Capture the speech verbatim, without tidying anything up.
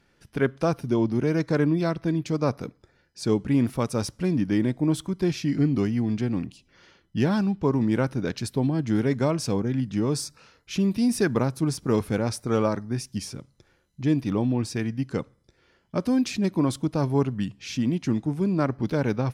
treptat de o durere care nu iartă niciodată. Se opri în fața splendidei necunoscute și îndoi un genunchi. Ea nu păru mirată de acest omagiu regal sau religios și întinse brațul spre o fereastră larg deschisă. Gentilomul se ridică. Atunci necunoscuta vorbi și niciun cuvânt n-ar putea reda